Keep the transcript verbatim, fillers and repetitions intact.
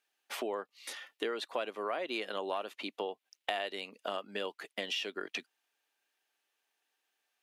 for, there was quite a variety and a lot of people adding uh, milk and sugar to